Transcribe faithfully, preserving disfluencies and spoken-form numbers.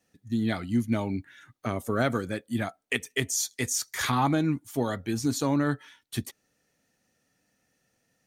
you know, you've known uh, forever that, you know, it's, it's, it's common for a business owner to